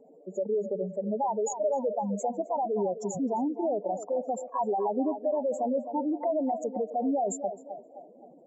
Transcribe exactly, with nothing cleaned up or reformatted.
de riesgo de enfermedades, pruebas de tamizaje para V I H, SIDA, entre otras cosas, habla la directora de Salud Pública de la Secretaría Estatal.